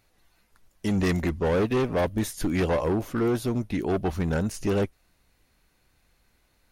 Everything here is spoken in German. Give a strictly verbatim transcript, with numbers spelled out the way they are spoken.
In dem Gebäude war bis zu ihrer Auflösung die Oberfinanzdirektion